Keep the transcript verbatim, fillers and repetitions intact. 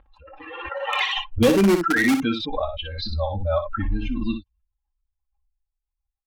Building and creating physical objects is all about pre-visualization.